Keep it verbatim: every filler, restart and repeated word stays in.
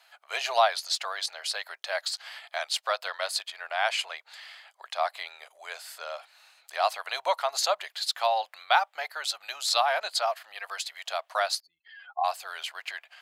visualize the stories in their sacred texts, and spread their message internationally. We're talking with uh, the author of a new book on the subject. It's called Map Makers of New Zion. It's out from University of Utah Press. The author is Richard